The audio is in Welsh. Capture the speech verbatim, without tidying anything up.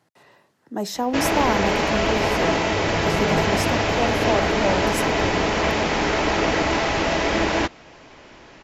Mae siawns dda nad ydyn nhw'n gweithio, felly gallwn ni stopio'r ffordd nôl i stadiwm.